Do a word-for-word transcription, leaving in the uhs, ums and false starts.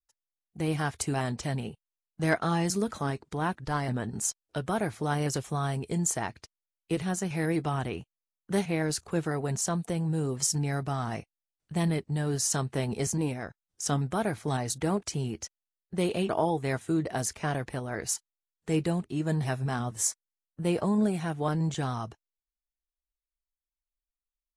They have two antennae. Their eyes look like black diamonds. A butterfly is a flying insect. It has a hairy body. The hairs quiver when something moves nearby. Then it knows something is near. Some butterflies don't eat. They ate all their food as caterpillars. They don't even have mouths. They only have one job.